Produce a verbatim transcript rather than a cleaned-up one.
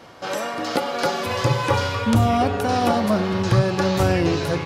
माता मंगलमय